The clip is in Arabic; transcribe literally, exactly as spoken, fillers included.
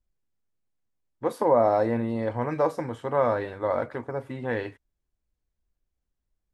بص، هو يعني هولندا اصلا مشهوره يعني لو اكل وكده فيه